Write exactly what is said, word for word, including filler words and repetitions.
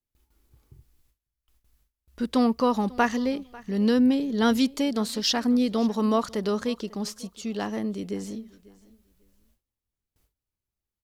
Peut-on encore en parler, le nommer, l'inviter dans ce charnier d'ombre morte et dorée qui constitue l'arène des désirs?